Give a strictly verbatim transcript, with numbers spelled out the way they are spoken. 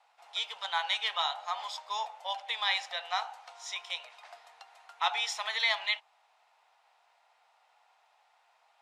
Gig बनाने के बाद हम उसको ऑप्टिमाइज करना सीखेंगे। अभी समझ लें हमने